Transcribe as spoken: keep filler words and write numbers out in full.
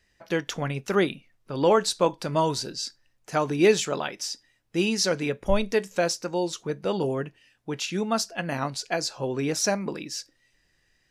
Chapter twenty-three. The Lord spoke to Moses, "Tell the Israelites, these are the appointed festivals with the Lord, which you must announce as holy assemblies.